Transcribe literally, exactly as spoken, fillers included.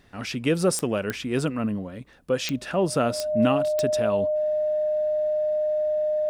Now, she gives us the letter. She isn't running away, but she tells us not to tell